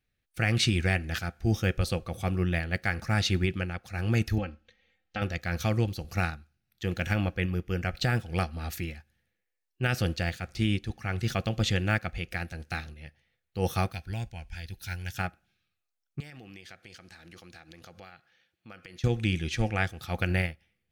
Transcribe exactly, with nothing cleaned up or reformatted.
แฟรงค์ชีแรนนะครับผู้เคยประสบกับความรุนแรงและการฆ่าชีวิตมานับครั้งไม่ถ้วนตั้งแต่การเข้าร่วมสงครามจนกระทั่งมาเป็นมือปืนรับจ้างของเหล่ามาเฟียน่าสนใจครับที่ทุกครั้งที่เขาต้องเผชิญหน้ากับเหตุการณ์ต่างๆเนี่ยตัวเขากลับรอดปลอดภัยทุกครั้งนะครับแง่มุมนี้ครับมีคำถามอยู่คำถามนึงครับว่ามันเป็นโชคดีหรือโชคร้ายของเขากันแน่